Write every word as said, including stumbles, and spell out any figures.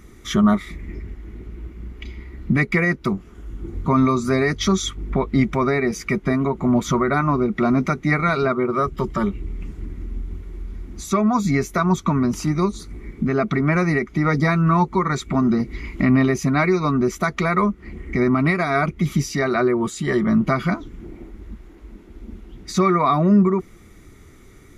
Decreto, con los derechos y poderes que tengo como soberano del planeta Tierra, la verdad total. Somos y estamos convencidos de la primera directiva ya no corresponde en el escenario donde está claro que de manera artificial, alevosía y ventaja, solo a un grupo